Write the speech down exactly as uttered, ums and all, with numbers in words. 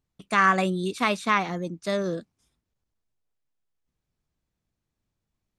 กาอะไรอย่างงี้ใช่ใช่อเวนเจอร์